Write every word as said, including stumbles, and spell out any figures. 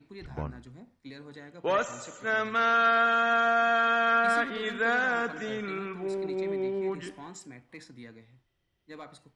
पूरी धारणा जो है क्लियर हो जाएगा। इसके नीचे में देखिए रिस्पॉन्स मैट्रिक्स दिया गया है। जब आप इसको